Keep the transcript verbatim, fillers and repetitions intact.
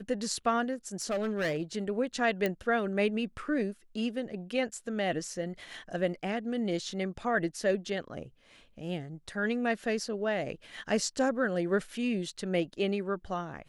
But the despondence and sullen rage into which I had been thrown made me proof even against the medicine of an admonition imparted so gently, and, turning my face away, I stubbornly refused to make any reply.